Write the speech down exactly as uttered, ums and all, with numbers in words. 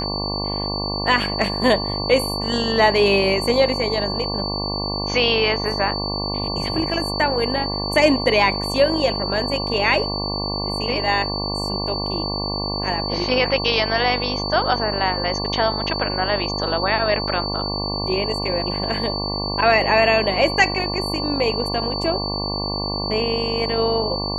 Ah, es la de Señor y Señora Smith, ¿no? Sí, es esa. Esa película está buena. O sea, entre acción y el romance que hay, sí, ¿sí? Le da su toque a la película. Fíjate que yo no la he visto, o sea, la, la he escuchado mucho, pero no la he visto. La voy a ver pronto. Tienes que verla. A ver, a ver, a una. Esta creo que sí me gusta mucho, pero